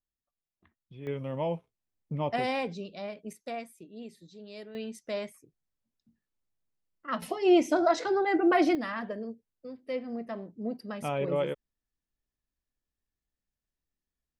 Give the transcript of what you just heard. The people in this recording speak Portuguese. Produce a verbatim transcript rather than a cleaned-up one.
Dinheiro normal? Notas. É, din- é espécie, isso, dinheiro em espécie. Ah, foi isso. Eu acho que eu não lembro mais de nada. Não, não teve muita, muito mais Ah, eu, coisas. eu